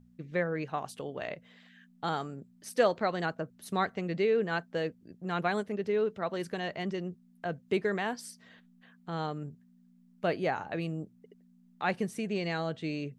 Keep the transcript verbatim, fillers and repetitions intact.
very hostile way. Um, still probably not the smart thing to do, not the nonviolent thing to do. It probably is going to end in a bigger mess. Um, but yeah, I mean, I can see the analogy